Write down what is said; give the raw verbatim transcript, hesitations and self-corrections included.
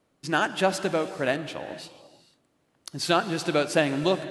It's not just about credentials. It's not just about saying, look,